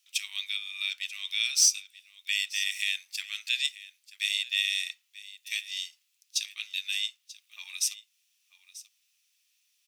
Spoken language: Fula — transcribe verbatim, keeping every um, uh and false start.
cowongal laabi nogas ɓeyde hen capantati ɓeyde kadi capanɗe nayi hawra sappo